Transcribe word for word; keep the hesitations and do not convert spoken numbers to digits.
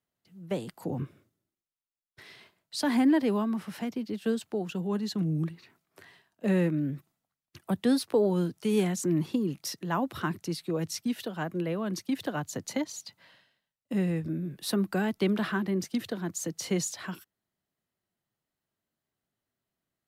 vakuum, så handler det jo om at få fat i det dødsbo så hurtigt som muligt. Øhm, og dødsboet, det er sådan helt lavpraktisk jo, at skifteretten laver en skifteretsattest, øhm, som gør, at dem, der har den skifteretsattest, har